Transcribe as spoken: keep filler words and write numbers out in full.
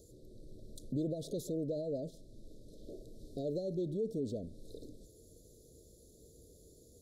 Bir başka soru daha var. Erdal Bey diyor ki hocam,